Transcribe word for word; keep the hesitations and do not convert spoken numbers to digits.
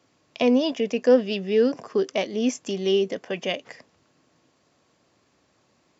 any judicial review could at least delay the project